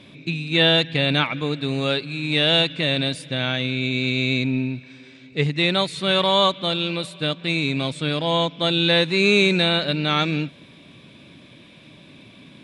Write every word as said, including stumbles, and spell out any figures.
إياك نعبد وإياك نستعين اهدنا الصراط المستقيم صراط الذين أنعمت